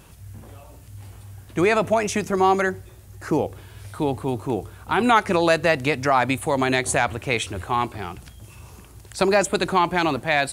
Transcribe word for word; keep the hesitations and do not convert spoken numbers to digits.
Do we have a point and shoot thermometer? Cool, cool, cool, cool. I'm not going to let that get dry before my next application of compound. Some guys put the compound on the pads.